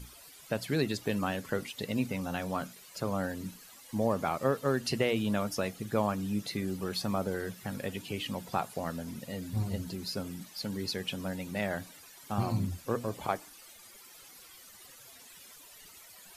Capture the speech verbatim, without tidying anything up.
that's really just been my approach to anything that I want to learn more about. Or, or today, you know, it's like to go on YouTube or some other kind of educational platform and, and, mm. and do some, some research and learning there. Um, mm. or, or pod.